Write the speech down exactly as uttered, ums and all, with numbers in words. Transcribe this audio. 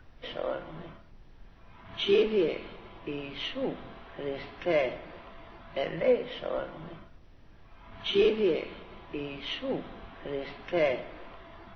Čiri Iisu Hriste eleison. Čiri Iisu Hriste